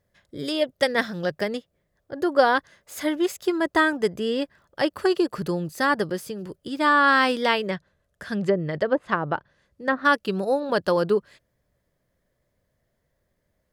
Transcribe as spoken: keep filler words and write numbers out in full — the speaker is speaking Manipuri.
ꯂꯦꯞꯇꯅ ꯍꯪꯂꯛꯀꯅꯤ, ꯑꯗꯨꯒ ꯁꯔꯕꯤꯁꯀꯤ ꯃꯇꯥꯡꯗꯗꯤ ꯑꯩꯈꯣꯏꯒꯤ ꯈꯨꯗꯣꯡꯆꯥꯗꯕꯁꯤꯡꯕꯨ ꯏꯔꯥꯏ ꯂꯥꯏꯅ ꯈꯪꯖꯟꯅꯗꯕ ꯁꯥꯕ ꯅꯍꯥꯛꯀꯤ ꯃꯑꯣꯡ ꯃꯇꯧ ꯑꯗꯨ